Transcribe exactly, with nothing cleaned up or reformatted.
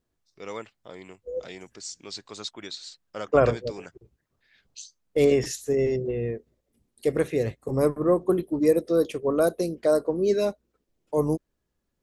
Pero bueno, ahí no, ahí no, pues, no sé, cosas curiosas. Ahora Claro, cuéntame tú claro. una. Este, ¿qué prefieres? ¿Comer brócoli cubierto de chocolate en cada comida o nunca